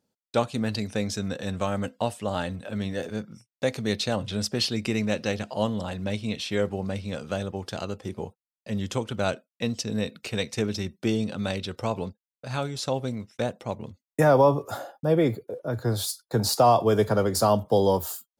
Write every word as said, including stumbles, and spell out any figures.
documenting things in the environment offline, I mean, that, that can be a challenge, and especially getting that data online, making it shareable, making it available to other people. And you talked about internet connectivity being a major problem. How are you solving that problem? Yeah, well, maybe I can start with a kind of example of